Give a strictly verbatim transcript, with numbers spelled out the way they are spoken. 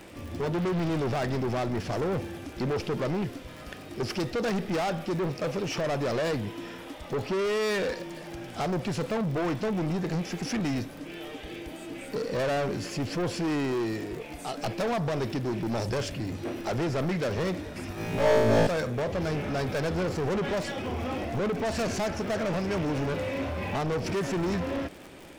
Quando o meu menino Wagner do Vale me falou e mostrou para mim, eu fiquei todo arrepiado, que deu vontade de chorar de alegre, porque a notícia é tão boa e tão bonita que a gente fica feliz. Era, se fosse até uma banda aqui do, do Nordeste, que às vezes amigo da gente, bota, bota na, na internet dizendo assim, vou lhe processar que você está gravando minha música, né? Mas não, fiquei feliz.